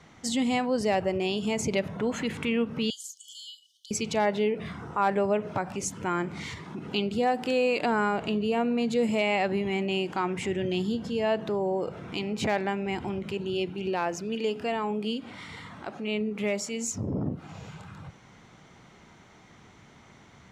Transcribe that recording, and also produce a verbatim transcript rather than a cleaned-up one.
जो हैं वो ज़्यादा नहीं हैं, सिर्फ टू फिफ्टी रुपीज़ इसी charger all over Pakistan. India के आ, इंडिया में जो है अभी मैंने काम शुरू नहीं किया, तो इंशाल्लाह मैं उनके लिए भी लाजमी लेकर आऊँगी अपने ड्रेसेस।